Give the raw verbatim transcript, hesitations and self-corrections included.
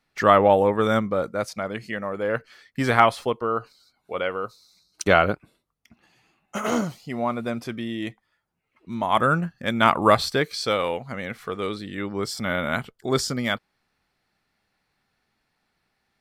drywall over them, but that's neither here nor there. He's a house flipper, whatever. Got it. He wanted them to be modern and not rustic. So, I mean, for those of you listening at, listening at